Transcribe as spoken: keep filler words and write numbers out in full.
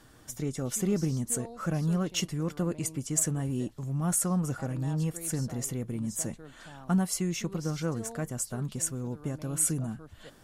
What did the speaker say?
Встретила в Сребренице, хоронила четвертого из пяти сыновей в массовом захоронении в центре Сребреницы. Она все еще продолжала искать останки своего пятого сына.